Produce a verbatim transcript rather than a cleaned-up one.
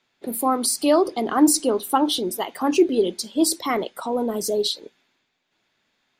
performed skilled and unskilled functions that contributed to Hispanic colonization.